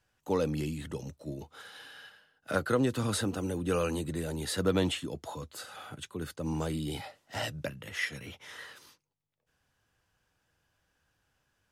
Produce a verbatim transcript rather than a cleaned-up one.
kolem jejich domků. A kromě toho jsem tam neudělal nikdy ani sebemenší obchod, ačkoliv tam mají hebrdešery.